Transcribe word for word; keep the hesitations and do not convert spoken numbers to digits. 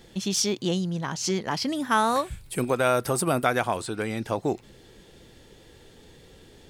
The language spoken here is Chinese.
分析师严以民老师，老师您好。全国的投资朋友大家好，我是轮元投顾